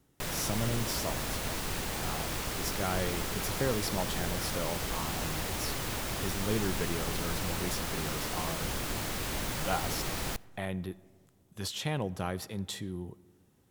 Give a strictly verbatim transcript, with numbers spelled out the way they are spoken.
Summoning Salt. Uh, this guy, it's a fairly small channel still. Um, it's, his later videos, or his more recent videos, are the best. And this channel dives into